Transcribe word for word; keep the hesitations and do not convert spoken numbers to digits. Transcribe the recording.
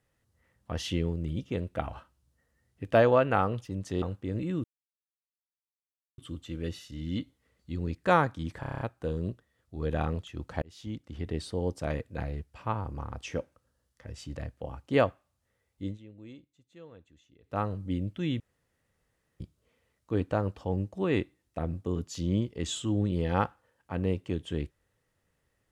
我想年已经够啊。台湾人真侪朋友自集的时，因为假期较长，有个人就开始伫迄个所在来拍麻雀，开始来跋筊。因认为即种诶就是会当面对，会当通过担保钱诶输赢，安尼叫做